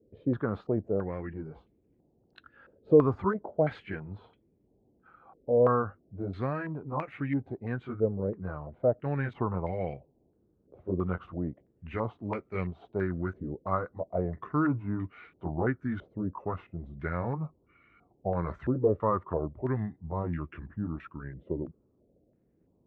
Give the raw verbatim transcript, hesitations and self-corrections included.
she's going to sleep there while we do this. So the three questions are designed not for you to answer them right now. In fact, don't answer them at all for the next week. Just let them stay with you. I, I encourage you to write these three questions down on a three by five card. Put them by your computer screen so that